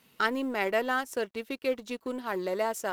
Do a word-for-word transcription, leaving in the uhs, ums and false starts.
आनी मॅडलां, सर्टिफिकेट जिखून हाडलेले आसा.